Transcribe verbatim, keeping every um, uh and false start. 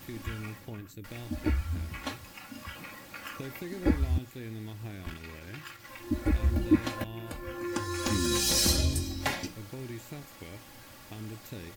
few general points about this family. They figure very largely in the Mahayana way, and they are a bodhisattva undertake